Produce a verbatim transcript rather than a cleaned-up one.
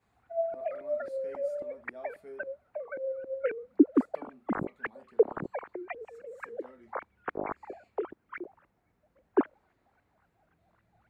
I want the skates, still want the outfit. Just don't fucking like it. It's so dirty.